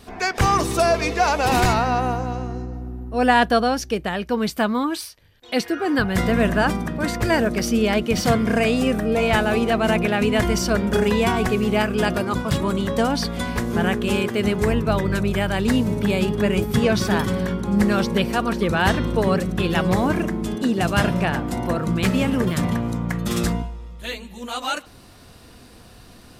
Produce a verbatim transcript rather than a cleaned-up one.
De por sevillana. Hola a todos, ¿qué tal? ¿Cómo estamos? Estupendamente, ¿verdad? Pues claro que sí, hay que sonreírle a la vida para que la vida te sonría, hay que mirarla con ojos bonitos para que te devuelva una mirada limpia y preciosa. Nos dejamos llevar por el amor y la barca, por Media Luna. Tengo una barca.